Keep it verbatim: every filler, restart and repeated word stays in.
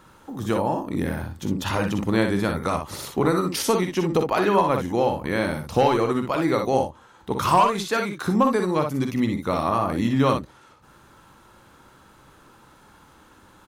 그죠? 예, 좀 잘 좀 보내야 되지 않을까. 올해는 추석이 좀 더 빨리 와가지고, 예, 더 여름이 빨리 가고, 또 가을이 시작이 금방 되는 것 같은 느낌이니까, 일 년.